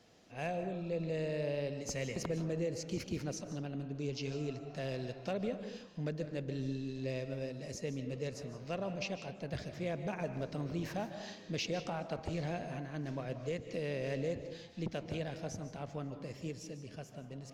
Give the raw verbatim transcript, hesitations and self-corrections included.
ها هو الاسهالات. بالنسبه للمدارس كيف كيف نسقنا مع المندوبيه الجهويه للتربيه ومددنا بالاسامي المدارس المضره ومش يقع التدخل فيها بعد ما تنظيفها، مش يقع تطهيرها. عندنا معدات الات لتطهيرها، خاصه تعرفوا انه التاثير السلبي خاصه بالنسبه